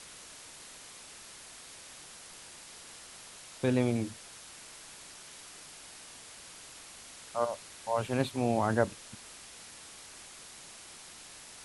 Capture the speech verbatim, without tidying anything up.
فيلمينج. اه، هو عشان اسمه عجبني.